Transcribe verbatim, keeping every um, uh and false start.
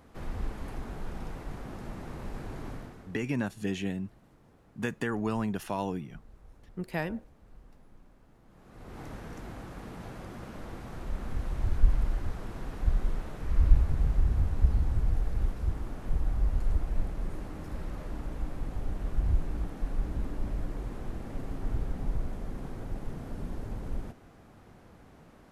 big enough vision that they're willing to follow you. Okay.